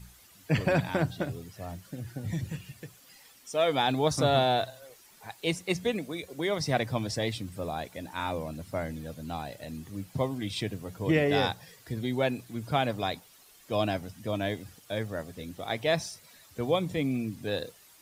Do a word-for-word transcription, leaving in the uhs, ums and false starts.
at you all the time. So, man, what's uh? It's it's been we we obviously had a conversation for like an hour on the phone the other night, and we probably should have recorded yeah, that because yeah. we went we've kind of like gone over gone over over everything. But I guess the one thing that